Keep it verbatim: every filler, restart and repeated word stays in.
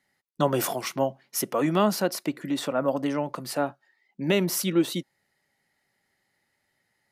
Non mais franchement, c'est pas humain ça de spéculer sur la mort des gens comme ça, même si le site